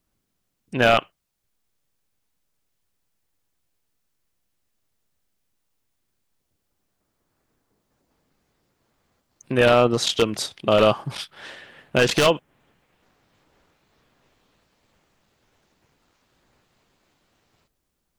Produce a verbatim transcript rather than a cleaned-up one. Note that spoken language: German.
Ja, ja, das stimmt, leider. Ja, ich glaube,